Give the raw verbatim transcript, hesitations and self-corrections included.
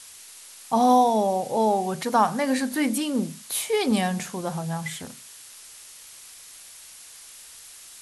哦哦，我知道，那个是最近去年出的，好像是。